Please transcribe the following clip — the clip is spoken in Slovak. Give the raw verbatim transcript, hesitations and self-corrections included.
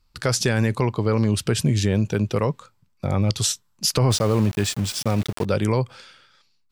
podcaste aj niekoľko veľmi úspešných žien tento rok a na to, z toho sa veľmi teším, že sa nám to podarilo.